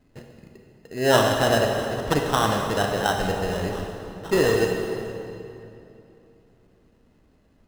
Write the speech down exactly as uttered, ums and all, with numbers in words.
You know, so that it's pretty common for that to happen to cities. Two,